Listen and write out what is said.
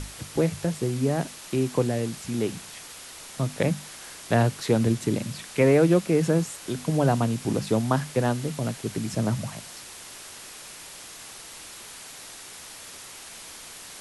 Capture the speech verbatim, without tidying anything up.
respuesta sería eh, con la del silencio, ¿ok? La acción del silencio. Creo yo que esa es como la manipulación más grande con la que utilizan las mujeres.